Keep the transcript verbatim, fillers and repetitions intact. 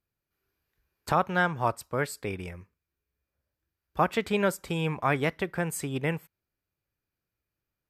Tottenham Hotspur Stadium. Pochettino's team are yet to concede in